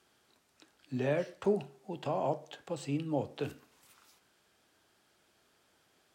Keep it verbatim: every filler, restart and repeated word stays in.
Lært ho å ta att på sin måte.